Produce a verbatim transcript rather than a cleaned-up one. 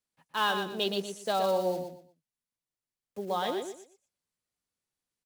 um, maybe so blunt